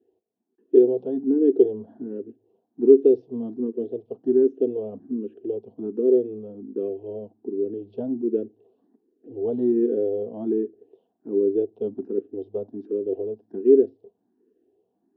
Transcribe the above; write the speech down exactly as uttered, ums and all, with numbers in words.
که ما تایید نمی کنیم. درست است مردم افغانستان فقیر هستند و مشکلات خود دارند، داغ‌ها قربانی جنگ بودند، ولی حال وضعیت به طرف مثبت انشاءالله در حالت تغییر است.